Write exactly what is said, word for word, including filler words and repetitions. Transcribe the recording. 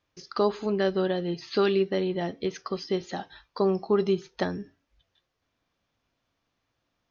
Es cofundadora de Solidaridad Escocesa con Kurdistán.